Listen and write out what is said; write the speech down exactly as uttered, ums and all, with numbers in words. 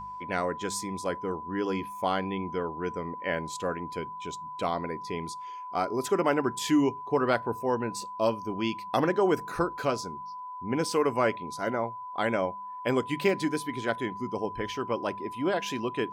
now. It just seems like they're really finding their rhythm and starting to just dominate teams. Uh, let's go to my number two quarterback performance of the week. I'm going to go with Kirk Cousins, Minnesota Vikings. I know, I know. And look, you can't do this because you have to include the whole picture, but like if you actually look at